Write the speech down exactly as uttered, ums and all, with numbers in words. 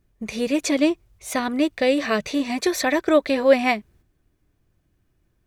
धीरे चलें। सामने कई हाथी हैं जो सड़क रोके हुए हैं।